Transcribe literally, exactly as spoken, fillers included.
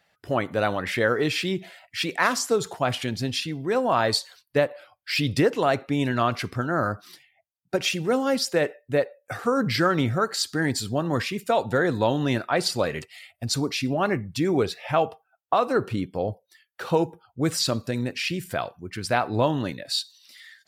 point that I want to share is she she asked those questions and she realized that she did like being an entrepreneur, but she realized that that her journey, her experience is one where she felt very lonely and isolated. And so what she wanted to do was help other people cope with something that she felt, which was that loneliness.